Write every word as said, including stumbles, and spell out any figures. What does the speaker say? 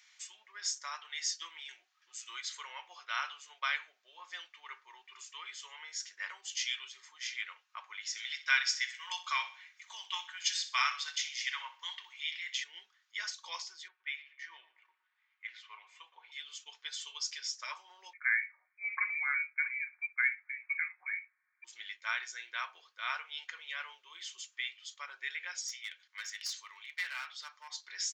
sul do estado nesse domingo. Os dois foram abordados no bairro Boa Ventura por outros dois homens que deram os tiros e fugiram. A polícia militar esteve no local e contou que os disparos atingiram a panturrilha de um e as costas e o peito de outro. Eles foram socorridos por pessoas que estavam no local. Os militares ainda abordaram e encaminharam dois suspeitos para a delegacia, mas eles foram liberados após prestar